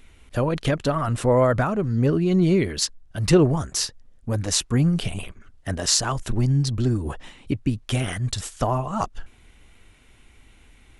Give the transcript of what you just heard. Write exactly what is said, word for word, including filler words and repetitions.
So it kept on for about a million years, until once, when the spring came and the south winds blew, it began to thaw up.